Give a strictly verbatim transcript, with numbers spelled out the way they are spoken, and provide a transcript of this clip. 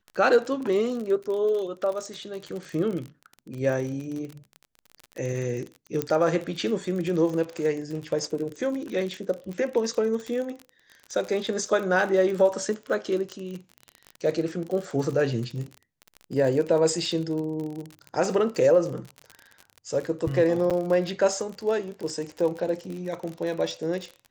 Cara, eu tô bem. Eu tô, eu tava assistindo aqui um filme e aí é, eu tava repetindo o filme de novo, né? Porque aí a gente vai escolher um filme e a gente fica um tempão escolhendo o filme, só que a gente não escolhe nada e aí volta sempre pra aquele que, que é aquele filme conforto da gente, né? E aí eu tava assistindo As Branquelas, mano. Só que eu tô querendo Hum. uma indicação tua aí, pô. Sei que tu é um cara que acompanha bastante.